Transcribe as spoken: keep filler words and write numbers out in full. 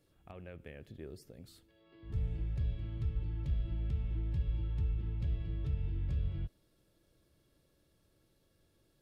I would never have been able to do those things.